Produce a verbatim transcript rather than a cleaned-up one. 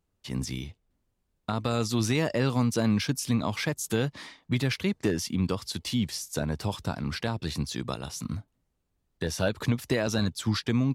in sie. Aber so sehr Elrond seinen Schützling auch schätzte, widerstrebte es ihm doch zutiefst, seine Tochter einem Sterblichen zu überlassen. Deshalb knüpfte er seine Zustimmung